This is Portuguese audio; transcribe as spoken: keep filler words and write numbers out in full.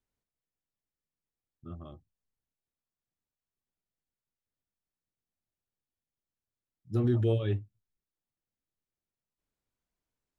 Aham. Zombie Boy.